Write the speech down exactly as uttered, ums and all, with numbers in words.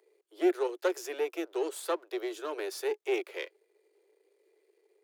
یہ روہتک ضلع کے دو سب ڈویژنوں میں سے ایک ہے۔